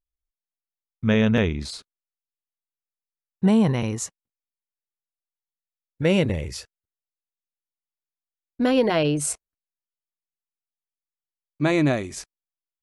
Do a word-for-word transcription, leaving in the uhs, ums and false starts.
Mayonnaise. Mayonnaise. Mayonnaise. Mayonnaise. Mayonnaise.